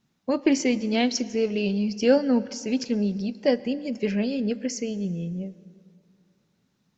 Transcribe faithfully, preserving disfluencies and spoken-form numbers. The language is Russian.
Мы присоединяемся к заявлению, сделанному представителем Египта от имени Движения неприсоединения.